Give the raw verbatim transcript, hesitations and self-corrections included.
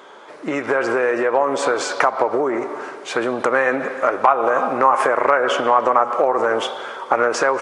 I des de llavors cap avui l'Ajuntament, el Batlle, no ha fet res, no ha donat ordres als seus